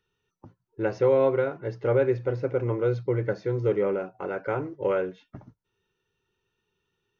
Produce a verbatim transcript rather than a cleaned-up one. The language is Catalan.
La seva obra es troba dispersa per nombroses publicacions d'Oriola, Alacant o Elx.